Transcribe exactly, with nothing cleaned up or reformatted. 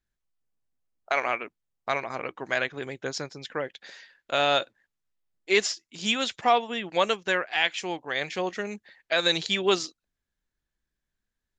I don't know how to I don't know how to grammatically make that sentence correct. Uh, it's he was probably one of their actual grandchildren, and then he was